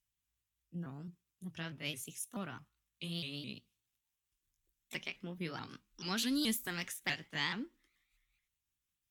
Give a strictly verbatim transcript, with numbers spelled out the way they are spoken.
No, naprawdę jest ich sporo. I tak jak mówiłam, może nie jestem ekspertem,